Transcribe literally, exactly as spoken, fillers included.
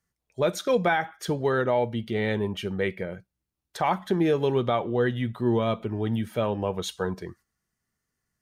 Let's go back to where it all began in Jamaica. Talk to me a little bit about where you grew up and when you fell in love with sprinting.